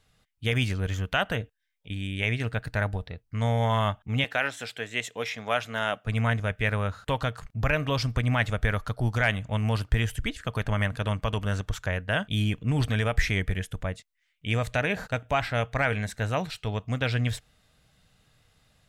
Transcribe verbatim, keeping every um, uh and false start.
Я видел результаты, и я видел, как это работает. Но мне кажется, что здесь очень важно понимать, во-первых, то, как бренд должен понимать, во-первых, какую грань он может переступить в какой-то момент, когда он подобное запускает, да, и нужно ли вообще ее переступать. И, во-вторых, как Паша правильно сказал, что вот мы даже не